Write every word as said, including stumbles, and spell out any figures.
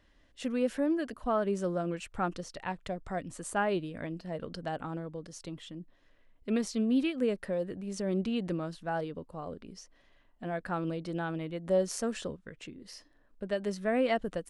Should we affirm that the qualities alone which prompt us to act our part in society are entitled to that honorable distinction, it must immediately occur that these are indeed the most valuable qualities, and are commonly denominated the social virtues, but that this very epithet